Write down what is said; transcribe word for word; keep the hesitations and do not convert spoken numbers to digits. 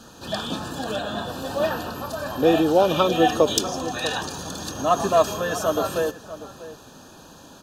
Maybe one hundred copies. Not enough place on the fate.